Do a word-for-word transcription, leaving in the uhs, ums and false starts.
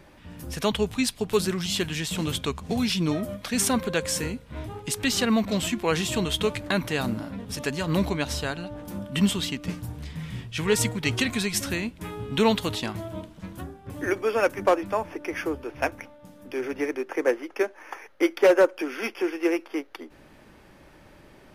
Cette entreprise propose des logiciels de gestion de stock originaux, très simples d'accès et spécialement conçus pour la gestion de stock interne, c'est-à-dire non commerciale, d'une société. Je vous laisse écouter quelques extraits de l'entretien. Le besoin la plupart du temps, c'est quelque chose de simple, de, je dirais, de très basique, et qui adapte juste, je dirais, qui, qui,